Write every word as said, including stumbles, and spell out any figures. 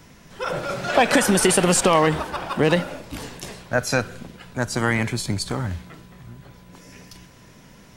Very Christmassy sort of a story, really. That's a, that's a very interesting story.